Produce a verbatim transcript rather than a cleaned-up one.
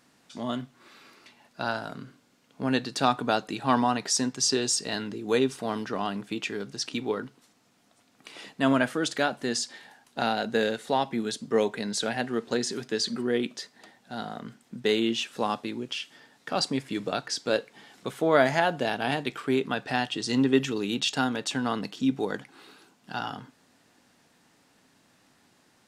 one. Um, wanted to talk about the harmonic synthesis and the waveform drawing feature of this keyboard. Now, when I first got this, uh, the floppy was broken, so I had to replace it with this great um, beige floppy, which cost me a few bucks. But before I had that, I had to create my patches individually each time I turn on the keyboard. Um,